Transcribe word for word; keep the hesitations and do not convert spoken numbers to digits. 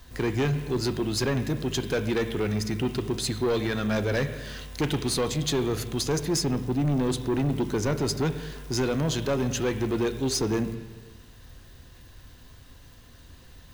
Кръга от заподозрените, подчерта директора на Института по психология на МВР, като посочи, че в последствие са необходими неоспорими доказателства, за да може даден човек да бъде осъден